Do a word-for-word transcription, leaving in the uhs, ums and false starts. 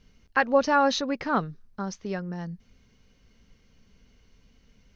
"At what hour shall we come?" asked the young man.